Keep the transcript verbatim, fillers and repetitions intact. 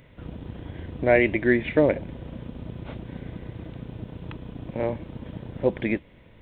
ninety degrees from it. Well, hope to get